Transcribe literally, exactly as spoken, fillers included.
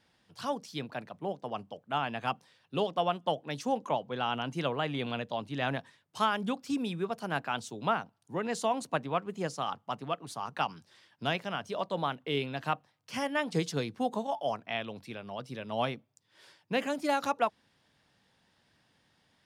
เท่าเทียมกันกับโลกตะวันตกได้นะครับโลกตะวันตกในช่วงกรอบเวลานั้นที่เราไล่เรียงมาในตอนที่แล้วเนี่ยผ่านยุคที่มีวิวัฒนาการสูงมากเรเนซองส์ปฏิวัติวิทยาศาสตร์ปฏิวัติอุตสาหกรรมในขณะที่ออตโตมันเองนะครับแค่นั่งเฉยๆพวกเขาก็อ่อนแอลงทีละน้อยทีละน้อยในครั้งที่แล้วครับเรา